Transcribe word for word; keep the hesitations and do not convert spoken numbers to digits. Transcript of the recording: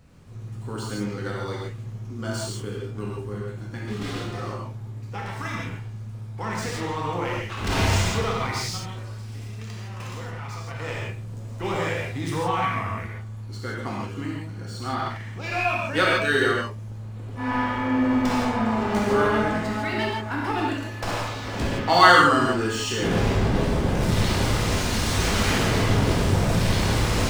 Of course, that means I gotta, like, mess with it real quick. I think we need to go. Doctor Freeman! Barney said you were on the way. Put up my son. Warehouse up ahead. Go ahead. He's relying on me. This guy come with me? I guess not. Lead on, Freeman! Yep, there you go. Doctor Freeman, I'm coming with... Oh, I remember this shit.